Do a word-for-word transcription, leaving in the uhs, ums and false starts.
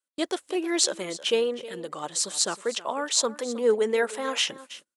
Yet the figures of Aunt Jane and the Goddess of Suffrage are something new in their fashion.